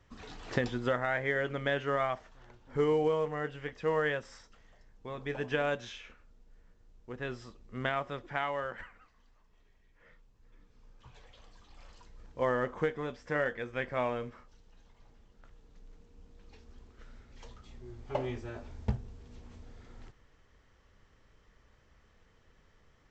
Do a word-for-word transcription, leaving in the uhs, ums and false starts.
Tensions are high here in the measure off. Who will emerge victorious? Will it be the judge with his mouth of power? Or Quick Lips Turk, as they call him? How many is that?